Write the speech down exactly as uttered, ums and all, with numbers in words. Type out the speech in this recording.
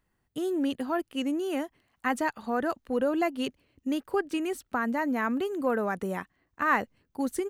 ᱤᱧ ᱢᱤᱫᱦᱚᱲ ᱠᱤᱨᱤᱧᱤᱭᱟᱹ ᱟᱡᱟᱜ ᱦᱚᱨᱚᱜ ᱯᱩᱨᱟᱹᱣ ᱞᱟᱹᱜᱤᱫ ᱱᱤᱠᱷᱩᱛ ᱡᱤᱱᱤᱥ ᱯᱟᱸᱡᱟ ᱧᱟᱢ ᱨᱮᱧ ᱜᱚᱲᱚ ᱟᱫᱮᱭᱟ ᱟᱨ ᱠᱩᱥᱤᱧ